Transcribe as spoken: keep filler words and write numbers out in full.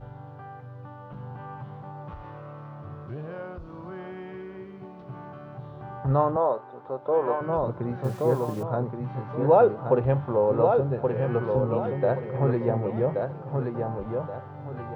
No, no, todo, todo lo, no, lo que dice es cierto, Johan. Igual, por ejemplo, la opción de, por ejemplo, la opción de militar, ¿cómo le llamo yo? ¿Cómo le llamo yo?